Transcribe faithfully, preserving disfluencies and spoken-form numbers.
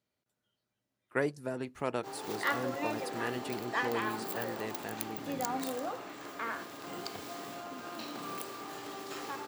Great Value Products was owned by its managing employees and their family members.